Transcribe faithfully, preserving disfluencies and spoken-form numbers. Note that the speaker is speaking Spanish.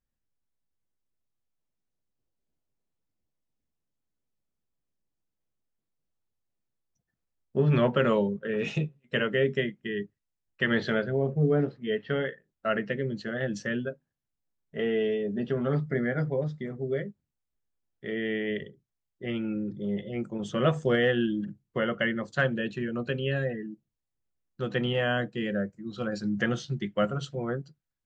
Uf, no, pero eh, creo que, que, que, que mencionaste juegos muy buenos. Y de hecho, eh, ahorita que mencionas el Zelda, eh, de hecho, uno de los primeros juegos que yo jugué eh, en, eh, en consola fue el, fue el Ocarina of Time. De hecho, yo no tenía el, no tenía que era, ¿qué consola es? El Nintendo sesenta y cuatro en su momento.